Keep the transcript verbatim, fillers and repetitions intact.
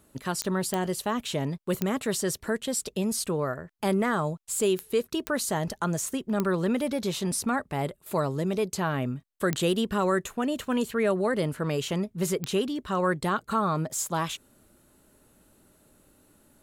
customer satisfaction with mattresses purchased in-store. And now, save fifty percent on the Sleep Number Limited Edition Smart Bed for a limited time. For J D Power twenty twenty-three award information, visit j d power dot com slash